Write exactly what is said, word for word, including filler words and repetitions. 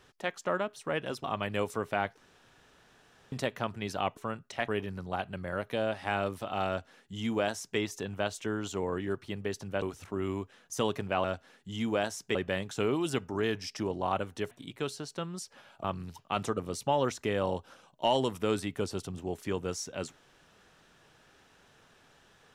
tech startups, right? As um, I know for a fact, fintech companies upfront tech operating in Latin America have uh, U S-based investors or European-based investors go through Silicon Valley, U S-based bank. So it was a bridge to a lot of different ecosystems. Um, on sort of a smaller scale, all of those ecosystems will feel this as